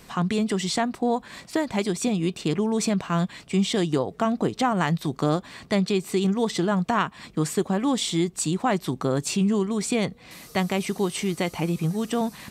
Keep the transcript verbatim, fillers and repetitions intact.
旁边就是山坡。虽然台九线与铁路路线旁均设有钢轨栅栏阻隔，但这次因落石量大，有四块落石击坏阻隔侵入路线。但该区过去在台铁评估中